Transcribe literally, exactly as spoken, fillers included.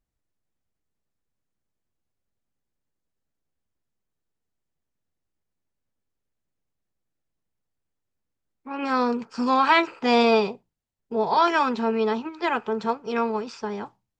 그러면 그거 할 때 뭐 어려운 점이나 힘들었던 점 이런 거 있어요?